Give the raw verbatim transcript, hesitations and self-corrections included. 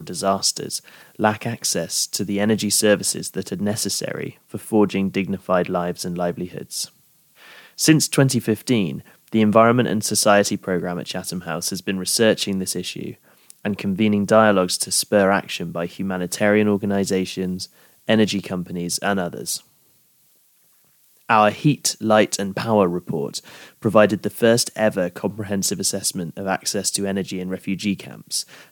disasters lack access to the energy services that are necessary for forging dignified lives and livelihoods. Since twenty fifteen, the Environment and Society programme at Chatham House has been researching this issue and convening dialogues to spur action by humanitarian organisations, energy companies and others. Our Heat, Light and Power report provided the first ever comprehensive assessment of access to energy in refugee camps